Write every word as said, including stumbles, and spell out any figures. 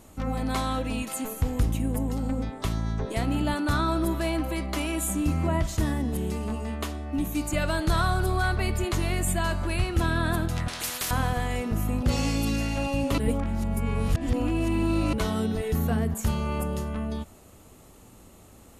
Wanaoritsy fotio yani lanao no veny fetesy quatrany ny fitiavanao no ambetindresako e ma ai no finire non me fati